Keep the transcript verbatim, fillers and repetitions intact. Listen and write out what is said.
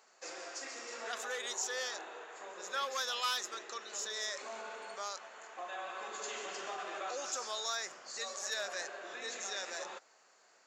Referee didn't see it. There's no way the linesman couldn't see it, but ultimately didn't deserve it. Didn't deserve it.